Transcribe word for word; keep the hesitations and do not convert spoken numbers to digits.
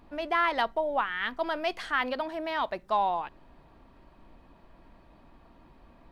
ไม่ได้แล้วปะวะก็มันไม่ทันก็ต้องให้แม่ออกไปก่อน